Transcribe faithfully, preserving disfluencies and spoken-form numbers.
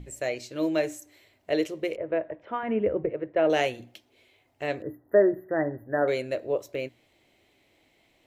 sensation, almost a little bit of a, a tiny little bit of a dull ache. Um, it's very strange knowing that what's been